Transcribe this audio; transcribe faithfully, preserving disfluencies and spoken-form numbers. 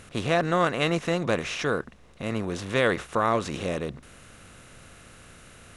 He hadn't on anything but a shirt, and he was very frowsy-headed.